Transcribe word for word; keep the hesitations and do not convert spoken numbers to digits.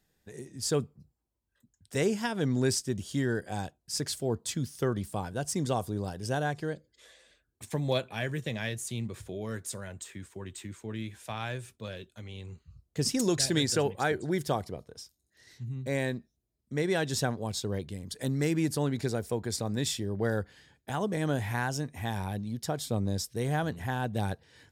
So they have him listed here at six four, two thirty-five. That seems awfully light. Is that accurate? From what I, everything I had seen before, it's around two forty, two forty-five. But I mean, because he looks to me, so I we've talked about this, mm-hmm. and maybe I just haven't watched the right games, and maybe it's only because I focused on this year where Alabama hasn't had. You touched on this. They haven't had that